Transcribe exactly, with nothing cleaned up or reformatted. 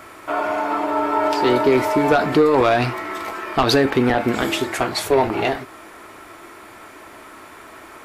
So you go through that doorway. I was hoping I hadn't actually transformed yet.